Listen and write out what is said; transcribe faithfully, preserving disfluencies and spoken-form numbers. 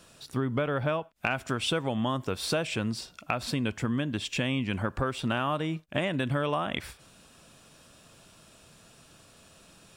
through BetterHelp. After several months of sessions, I've seen a tremendous change in her personality and in her life.